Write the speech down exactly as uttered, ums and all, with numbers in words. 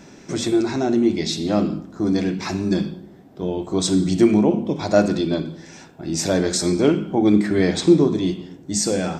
보시는 하나님이 계시면 그 은혜를 받는, 또 그것을 믿음으로 또 받아들이는 이스라엘 백성들 혹은 교회 성도들이 있어야